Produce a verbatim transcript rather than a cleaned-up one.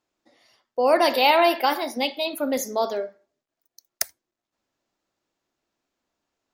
Bord Aguirre got his nickname from his mother.